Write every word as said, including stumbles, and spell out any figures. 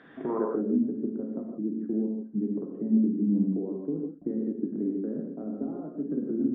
Quale prezintă circa șaptezeci și opt la sută din importuri, ceea ce se trei pe, dar acestea reprezintă